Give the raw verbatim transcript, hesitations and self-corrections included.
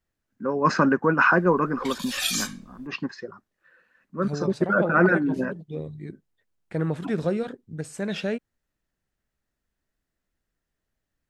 اللي هو وصل لكل حاجه والراجل خلاص مش يعني ما عندوش نفس يلعب. المهم يا هو صديقي بقى بصراحة هو تعالى كان ال- المفروض كان المفروض يتغير، بس أنا شايف